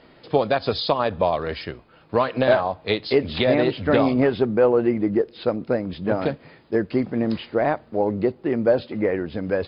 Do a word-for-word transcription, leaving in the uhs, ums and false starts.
point, that's a sidebar issue. Right now, it's, it's get it done. hamstringing his ability to get some things done. Okay. They're keeping him strapped. Well, get the investigators investigated.